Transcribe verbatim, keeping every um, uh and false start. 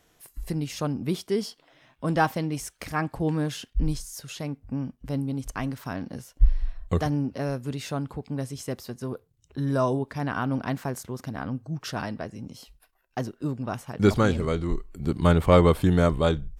finde ich schon wichtig. Und da fände ich es krank komisch, nichts zu schenken, wenn mir nichts eingefallen ist. Okay. Dann äh, würde ich schon gucken, dass ich selbst so low, keine Ahnung, einfallslos, keine Ahnung, Gutschein, weiß ich nicht. Also irgendwas halt. Das meine ich ja, weil du, meine Frage war vielmehr, weil